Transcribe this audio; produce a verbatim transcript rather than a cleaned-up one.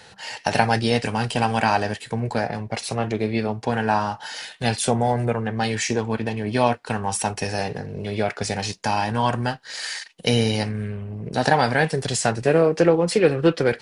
la trama dietro, ma anche la morale, perché comunque è un personaggio che vive un po' nella- nel suo mondo, non è mai uscito fuori da New York, nonostante se- New York sia una città enorme. E, mm, la trama è veramente interessante, te lo, te lo consiglio soprattutto